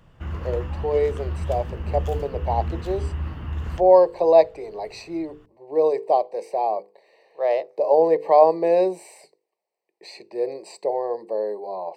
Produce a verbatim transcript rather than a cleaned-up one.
or toys and stuff and kept them in the packages for collecting. Like, she really thought this out. Right. The only problem is she didn't store them very well.